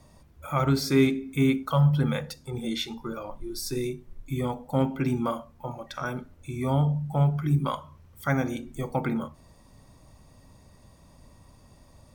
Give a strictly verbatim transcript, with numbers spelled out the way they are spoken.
How to say a compliment in Haitian Creole? You say yon compliment. One more time. Yon compliment. Finally, yon compliment.